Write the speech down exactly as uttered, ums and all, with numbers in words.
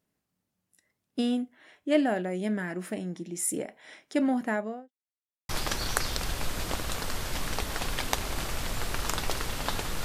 این یه لالایی معروف انگلیسیه که محتوا